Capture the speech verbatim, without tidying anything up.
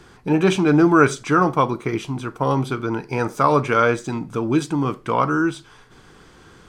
In addition to numerous journal publications, her poems have been anthologized in The Wisdom of Daughters,